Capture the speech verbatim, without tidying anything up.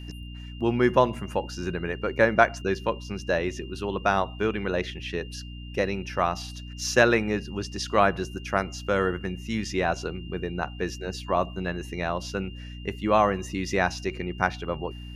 we'll move on from Foxes in a minute, but going back to those Foxtons days, it was all about building relationships, getting trust. Selling is, was described as the transfer of enthusiasm within that business rather than anything else. And if you are enthusiastic and you're passionate about what